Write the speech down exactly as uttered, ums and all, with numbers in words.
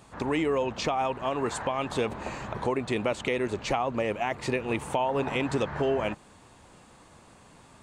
Three-year-old child unresponsive. According to investigators, the child may have accidentally fallen into the pool and